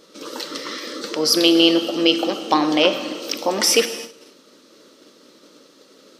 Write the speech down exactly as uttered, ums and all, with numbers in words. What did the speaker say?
Os meninos comiam com pão, né? Como se